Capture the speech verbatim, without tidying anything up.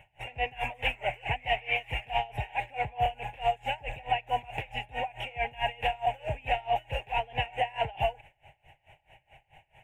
And then I'm a leaver, I never answer calls. I curve on the floor, just looking like all my bitches. Do I care? Not at all. We all wildin' out the alley, ho.